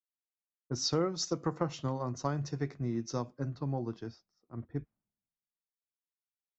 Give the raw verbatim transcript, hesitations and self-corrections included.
It serves the professional and scientific needs of entomologists and people.